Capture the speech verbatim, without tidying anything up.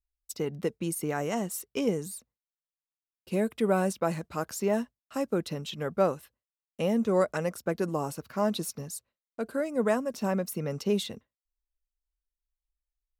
that B C I S is characterized by hypoxia, hypotension, or both, and or unexpected loss of consciousness occurring around the time of cementation.